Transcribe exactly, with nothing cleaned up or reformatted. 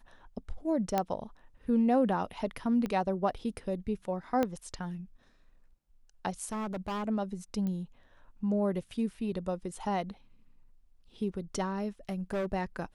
a poor devil, who no doubt had come to gather what he could before harvest time. I saw the bottom of his dinghy, moored a few feet above his head. He would dive and go back up.